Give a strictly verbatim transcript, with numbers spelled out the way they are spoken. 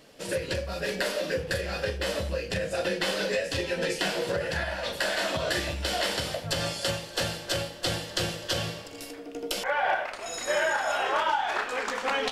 They live how they wanna live, play how they wanna play, dance how they wanna dance, kick and bass, keep a friend. House family.